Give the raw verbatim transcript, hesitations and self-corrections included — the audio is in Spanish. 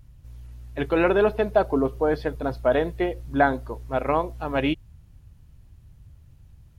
El color de los tentáculos puede ser transparente, blanco, marrón, amarillo.